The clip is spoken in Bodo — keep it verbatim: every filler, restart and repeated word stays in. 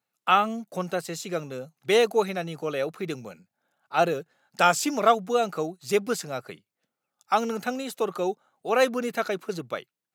आं घन्टासे सिगांनो बे गहेनानि गलायाव फैदोंमोन आरो दासिम रावबो आंखौ जेबो सोङाखै। आं नोंथांनि स्ट'रखौ अरायबोनि थाखाय फोजोबबाय।